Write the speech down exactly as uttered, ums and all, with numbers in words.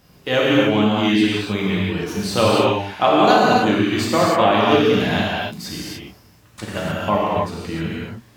everyone is acquainted with. And so uh, what I'm going to do is start by looking at, let's see, I got my PowerPoints up here.